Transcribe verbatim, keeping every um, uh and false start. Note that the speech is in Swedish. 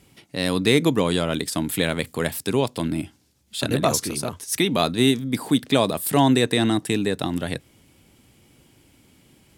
Eh, och det går bra att göra liksom flera veckor efteråt om ni känner ja, det. Är bara det också. Skriva. Att, skriv bara, vi blir skitglada. Från det ena till det andra.